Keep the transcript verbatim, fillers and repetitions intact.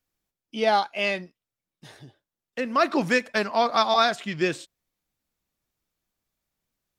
Yeah, and and Michael Vick, and I'll, I'll ask you this.